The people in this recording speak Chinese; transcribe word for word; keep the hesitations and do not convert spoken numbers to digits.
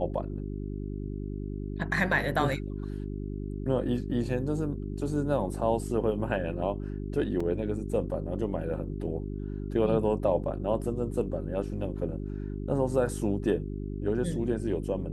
版的，还还买得到那种？没有，以以前就是就是那种超市会卖的，然后就以为那个是正版，然后就买了很多，结果那个都是盗版，然后真正正版的要去那种可能那时候是在书店，有一些书店是有专门